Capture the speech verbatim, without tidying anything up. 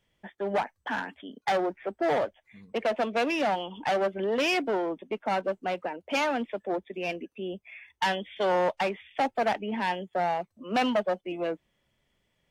as to what party I would support. Mm. Because I'm very young, I was labeled because of my grandparents' support to the N D P, and so I suffered at the hands of members of the